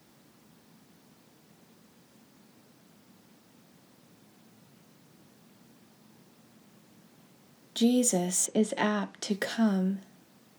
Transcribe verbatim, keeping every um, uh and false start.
Jesus is apt to come